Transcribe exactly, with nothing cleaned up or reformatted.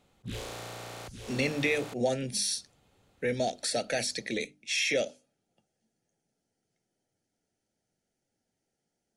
Ninde once remarked sarcastically, Sure.